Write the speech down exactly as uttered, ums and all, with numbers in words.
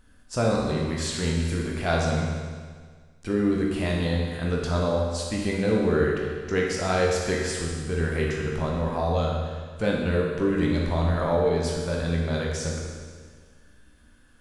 Silently we streamed through the chasm, through the canyon and the tunnel, speaking no word, Drake's eyes fixed with bitter hatred upon Norhala, Ventnor brooding upon her always with that enigmatic sympathy.